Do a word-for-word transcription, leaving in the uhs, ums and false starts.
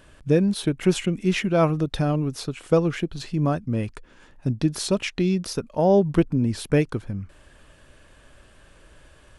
Then Sir Tristram issued out of the town with such fellowship as he might make, and did such deeds that all Brittany spake of him.